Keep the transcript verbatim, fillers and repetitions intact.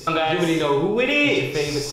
Guys, you already know who it is.